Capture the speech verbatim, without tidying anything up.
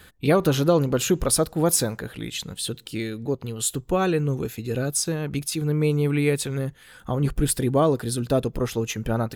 Я вот ожидал небольшую просадку в оценках лично. Все-таки год не выступали, новая федерация, объективно менее влиятельная, а у них плюс три балла к результату прошлого чемпионата